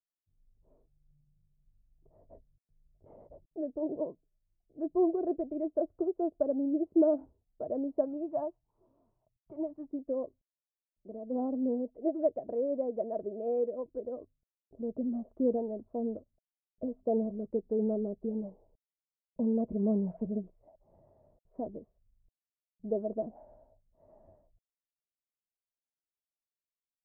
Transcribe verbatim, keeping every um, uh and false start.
Me pongo, me pongo a repetir estas cosas para mí misma, para mis amigas, que necesito graduarme, tener una carrera y ganar dinero, pero lo que más quiero en el fondo es tener lo que tú y mamá tienen, un matrimonio feliz, ¿sabes? De verdad.